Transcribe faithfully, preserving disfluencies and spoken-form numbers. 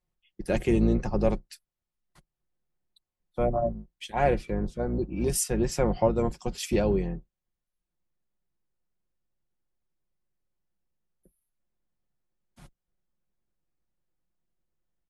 اتاكد ان انت حضرت. فمش عارف يعني، فاهم؟ لسه لسه الحوار ده ما فكرتش فيه قوي يعني.